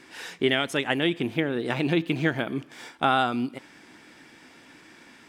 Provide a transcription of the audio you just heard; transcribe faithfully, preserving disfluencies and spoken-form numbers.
You know, it's like, I know you can hear, I know you can hear him. Um,